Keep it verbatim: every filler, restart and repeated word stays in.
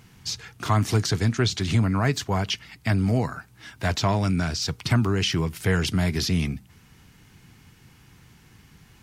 conflicts of interest at Human Rights Watch, and more. That's all in the September issue of Fairs magazine.